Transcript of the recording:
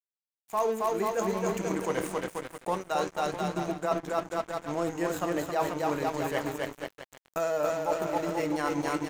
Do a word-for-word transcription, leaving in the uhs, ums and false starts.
faaw lii tax ñu mucc mu di ko def kon daal daal daal mu gàtt gàtt gàtt mooy ngeen xam ne jàmm jàmm leen ci fekk fekk mbokk mi li ñuy ñaan ñaan